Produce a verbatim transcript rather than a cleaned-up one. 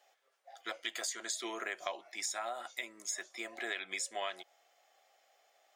La aplicación estuvo rebautizada en septiembre del mismo año.